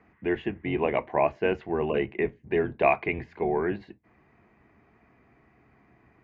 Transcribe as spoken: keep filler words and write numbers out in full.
there should be like a process where like if they're docking scores,